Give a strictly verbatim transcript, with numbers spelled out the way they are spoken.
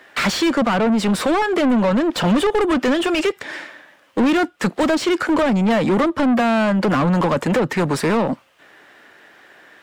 다시 그 발언이 지금 소환되는 거는 정무적으로 볼 때는 좀 이게 오히려 득보다 실이 큰 거 아니냐 이런 판단도 나오는 것 같은데 어떻게 보세요?